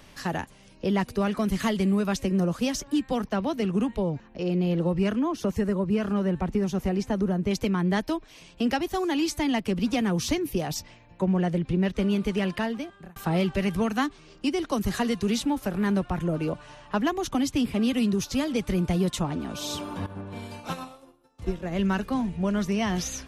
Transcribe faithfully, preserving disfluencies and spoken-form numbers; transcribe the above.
Jara, el actual concejal de Nuevas Tecnologías y portavoz del grupo en el gobierno, socio de gobierno del Partido Socialista durante este mandato, encabeza una lista en la que brillan ausencias, como la del primer teniente de alcalde, Rafael Pérez Borda, y del concejal de turismo, Fernando Parlorio. Hablamos con este ingeniero industrial de treinta y ocho años. Israel Marco, buenos días.